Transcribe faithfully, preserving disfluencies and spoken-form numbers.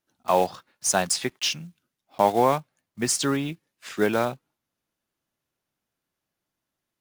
Auch Science Fiction, Horror, Mystery, Thriller